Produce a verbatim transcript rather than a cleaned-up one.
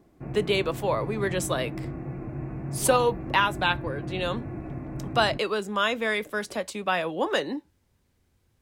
the day before. We were just like so ass backwards, you know? But it was my very first tattoo by a woman.